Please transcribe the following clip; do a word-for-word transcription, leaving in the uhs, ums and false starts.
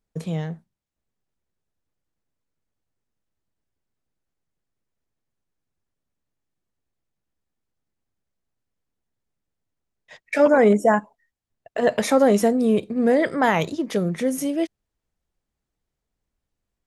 天，稍等一下，呃，稍等一下，你你们买一整只鸡，为